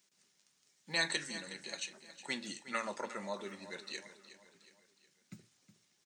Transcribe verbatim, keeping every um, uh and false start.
Neanche il vino mi piace, quindi non ho proprio modo di divertirmi.